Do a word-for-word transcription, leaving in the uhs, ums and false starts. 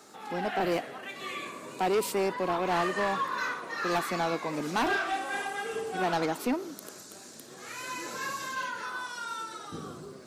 Bueno, pare, parece por ahora algo relacionado con el mar y la navegación.